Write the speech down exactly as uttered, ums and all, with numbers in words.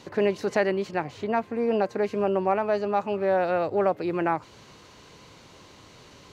Wir können zurzeit nicht nach China fliegen. Natürlich normalerweise machen wir Urlaub immer nach